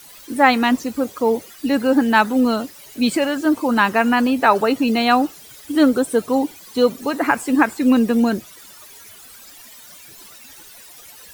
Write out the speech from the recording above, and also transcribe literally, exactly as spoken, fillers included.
जाय मानसिफोरखौ लोगो होनना बुङो बिसोरो जोंखौ नागारनानै दावबायहैनायाव जों गोसोखौ जोबोद हारसिं हारसिं मोनदोंमोन।